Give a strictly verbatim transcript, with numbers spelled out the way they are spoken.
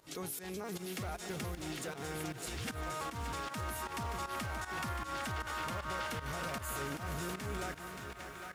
तुझसे नहीं बात होई जान, तुहरा से नहीं मुलाकात।